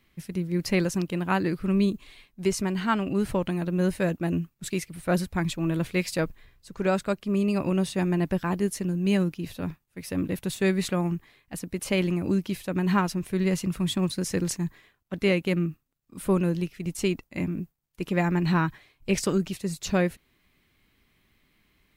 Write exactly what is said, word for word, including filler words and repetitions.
fordi vi jo taler sådan generel økonomi. Hvis man har nogle udfordringer, der medfører, at man måske skal på førtidspension eller flexjob, så kunne det også godt give mening at undersøge, om man er berettiget til noget mere udgifter, for eksempel efter serviceloven, altså betaling af udgifter, man har som følge af sin funktionsnedsættelse, og derigennem få noget likviditet. Det kan være, at man har ekstra udgifter til tøj.